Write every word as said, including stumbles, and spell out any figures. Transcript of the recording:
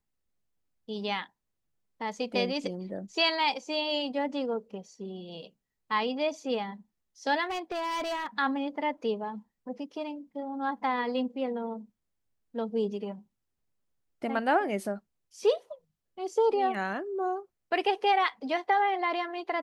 Y ya. O sea, si te dice, Entiendo. si, en la- si yo digo que si ahí decía solamente área administrativa, ¿por qué quieren que uno hasta limpie los, los vidrios? ¿Te Ay, mandaban eso? sí, en Mi serio. alma. Porque es que era, yo estaba en el área administrativa